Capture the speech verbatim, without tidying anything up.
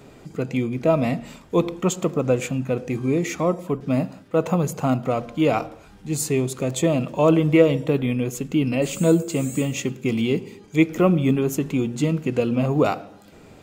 प्रतियोगिता में उत्कृष्ट प्रदर्शन करते हुए शॉट पुट में प्रथम स्थान प्राप्त किया, जिससे उसका चयन all India inter university national championship के लिए विक्रम यूनिवर्सिटी उज्जैन के दल में हुआ।